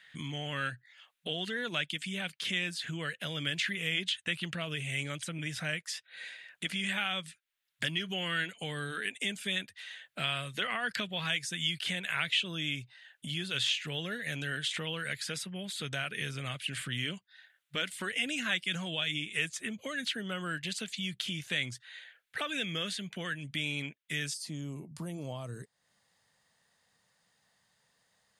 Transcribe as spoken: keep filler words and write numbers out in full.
more older, like if you have kids who are elementary age, they can probably hang on some of these hikes. If you have a newborn or an infant, uh, there are a couple hikes that you can actually use a stroller, and they're stroller accessible. So that is an option for you. But for any hike in Hawaii, it's important to remember just a few key things. Probably the most important being is to bring water.